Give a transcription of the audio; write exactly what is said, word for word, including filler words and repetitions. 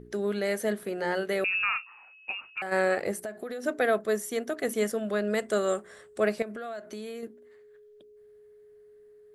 Tú lees el final de una, está curioso, pero pues siento que sí es un buen método. Por ejemplo, a ti,